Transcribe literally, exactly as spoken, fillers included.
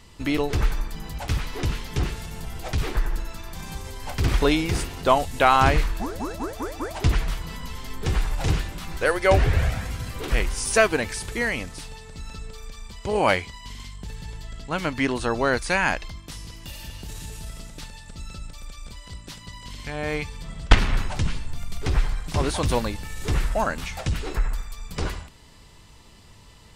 Beetle. Please don't die. There we go. Hey, seven experience. Boy, lemon beetles are where it's at. Okay. Oh, this one's only orange.